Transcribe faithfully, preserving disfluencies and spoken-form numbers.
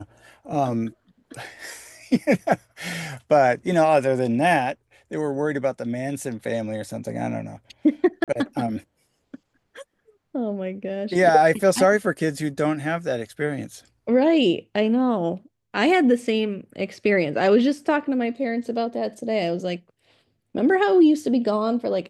Um, but you know, other than that, they were worried about the Manson family or something. I don't know. But um, Oh my gosh. Yeah, yeah, I feel I- sorry for kids who don't have that experience. right. I know. I had the same experience. I was just talking to my parents about that today. I was like, remember how we used to be gone for like